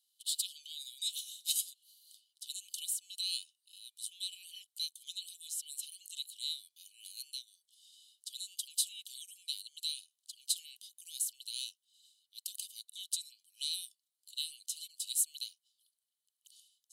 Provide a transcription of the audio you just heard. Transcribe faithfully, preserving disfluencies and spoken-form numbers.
진짜 정말 나오네. 저는 그렇습니다. 아, 무슨 말을 할까 고민을 하고 있으면 사람들이 그래요. 말을 안 한다고. 저는 정치를 배우러 온 게 아닙니다. 정치를 바꾸러 왔습니다. 어떻게 바꿀지는 몰라요. 그냥 책임지겠습니다.